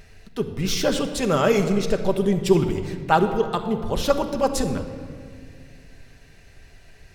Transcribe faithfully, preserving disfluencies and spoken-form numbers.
তো বিশ্বাস হচ্ছে না এই জিনিসটা কতদিন চলবে, তার উপর আপনি ভরসা করতে পারছেন না।